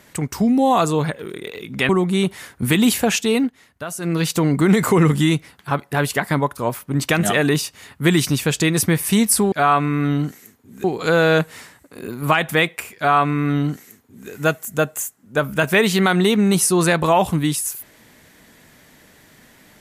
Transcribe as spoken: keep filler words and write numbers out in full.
Tumor, also Gynäkologie, will ich verstehen. Das in Richtung Gynäkologie habe hab ich gar keinen Bock drauf. Bin ich ganz ja. ehrlich, will ich nicht verstehen. Ist mir viel zu ähm, so, äh, weit weg. Ähm, das das das werde ich in meinem Leben nicht so sehr brauchen, wie ich es